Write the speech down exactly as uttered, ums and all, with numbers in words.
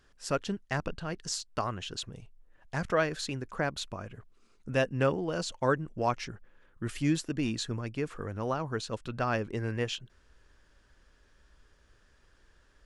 Such an appetite astonishes me, after I have seen the crab spider, that no less ardent watcher refuse the bees whom I give her, and allow herself to die of inanition.